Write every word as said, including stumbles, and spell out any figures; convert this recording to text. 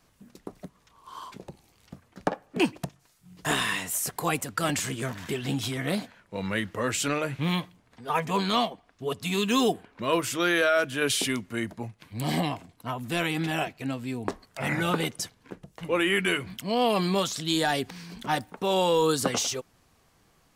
Ah, it's quite a country you're building here, eh? Well, me personally? Hmm? I don't know. What do you do? Mostly, I just shoot people. Oh, how very American of you. I love it. What do you do? Oh, mostly I... I pose, I show...